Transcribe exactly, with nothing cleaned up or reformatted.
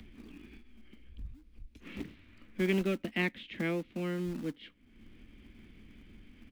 We're going to go with the Axe Trail form, which